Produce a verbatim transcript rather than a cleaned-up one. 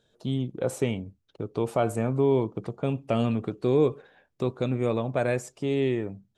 que, assim, que eu tô fazendo, que eu tô cantando, que eu tô tocando violão, parece que.